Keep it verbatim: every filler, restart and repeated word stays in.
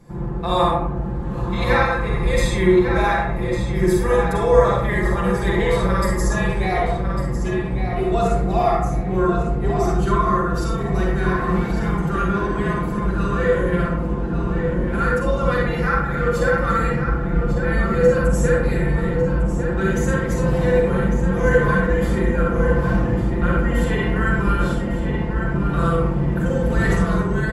Um, he had an issue that his front door up here on his vacation house was saying that it wasn't locked or it was ajar or something like that, and he was going to drive all the way up from the L A area. And I told him I'd be happy to go check on it, and he doesn't have to send me anything. But he sent me something anyway. Mario, I appreciate that. I appreciate it very much. Um, cool place, by the way.